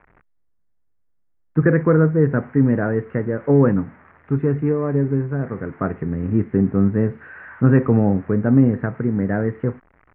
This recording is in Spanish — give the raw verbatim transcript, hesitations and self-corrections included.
¿Tú qué recuerdas de esa primera vez que haya, o bueno, tú sí has ido varias veces a Rock al Parque, me dijiste, entonces, no sé, como cuéntame esa primera vez que